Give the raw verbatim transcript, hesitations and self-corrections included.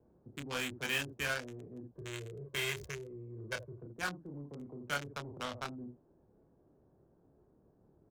tipo de diferencia entre E P S y lo que hace el Frente Amplio. Muy por el contrario, estamos trabajando